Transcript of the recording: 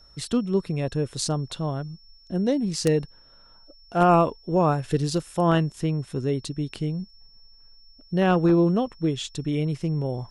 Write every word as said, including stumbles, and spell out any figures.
He stood looking at her for some time, and then he said, "Ah, wife, it is a fine thing for thee to be king. Now we will not wish to be anything more."